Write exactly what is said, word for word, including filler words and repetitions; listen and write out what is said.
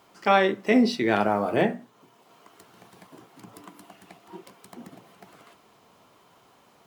使い天使が現れ、